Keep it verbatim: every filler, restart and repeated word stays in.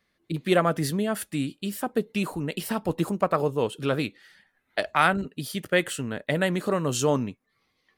οι πειραματισμοί αυτοί ή θα πετύχουν ή θα αποτύχουν παταγωδώς. Δηλαδή, ε, αν οι Heat παίξουν ένα ημίχρονο ζώνη